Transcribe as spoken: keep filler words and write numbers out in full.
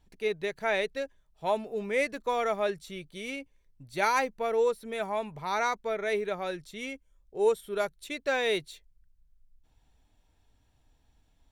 के देखैत हम उम्मेद कऽ रहल छी कि जाहि पड़ोसमे हम भाड़ा पर रहि रहल छी ओ सुरक्षित अछि।